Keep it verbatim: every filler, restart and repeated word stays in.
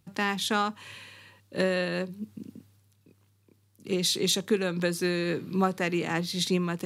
hatása, és, és a különböző materiális és immateriális